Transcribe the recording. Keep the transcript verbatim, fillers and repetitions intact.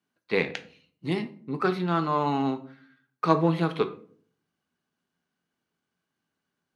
で、ね、昔のあの、カーボンシャフト